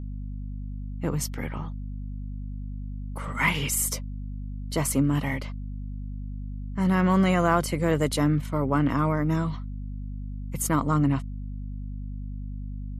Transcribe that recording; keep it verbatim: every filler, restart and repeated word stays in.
It was brutal. Christ, Jesse muttered. And I'm only allowed to go to the gym for one hour now. It's not long enough.